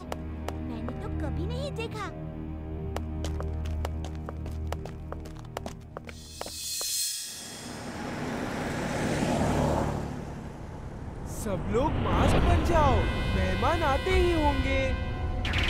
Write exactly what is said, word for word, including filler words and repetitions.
मैंने तो कभी नहीं देखा। सब लोग मास्क बन जाओ, मेहमान आते ही होंगे।